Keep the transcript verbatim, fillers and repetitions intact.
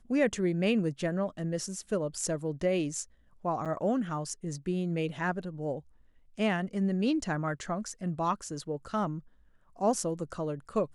We are to remain with General and Missus Phillips several days, while our own house is being made habitable, and in the meantime our trunks and boxes will come, also the colored cook,